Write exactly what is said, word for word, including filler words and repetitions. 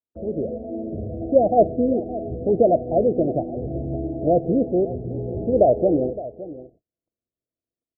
十点，电号区域出现了排队现象，我及时疏导说明。